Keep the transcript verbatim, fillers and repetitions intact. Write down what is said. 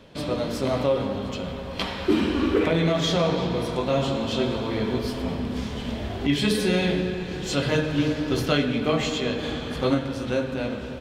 Z panem senatorem mówczym. Panie marszałku, gospodarzu naszego województwa i wszyscy szlachetni, dostojni goście z panem prezydentem.